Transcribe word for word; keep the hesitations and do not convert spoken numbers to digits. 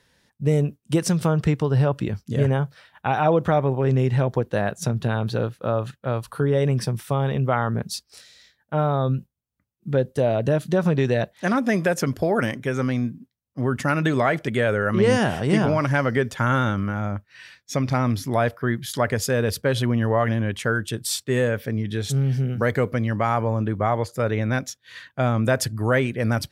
then get some fun people to help you. Yeah. You know, I, I would probably need help with that sometimes of, of, of creating some fun environments. Um, but, uh, def, definitely do that. And I think that's important because, I mean, we're trying to do life together. I mean, yeah, yeah. people want to have a good time. Uh, sometimes life groups, like I said, especially when you're walking into a church, it's stiff and you just mm-hmm. break open your Bible and do Bible study. And that's, um, that's great. And that's